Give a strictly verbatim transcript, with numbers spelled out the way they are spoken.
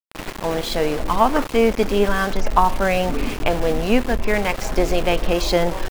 I want to show you all the food the D Lounge is offering, and when you book your next Disney vacation,